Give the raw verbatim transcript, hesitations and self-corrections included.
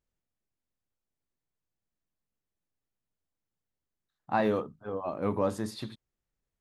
Ah, eu, eu, eu gosto desse tipo.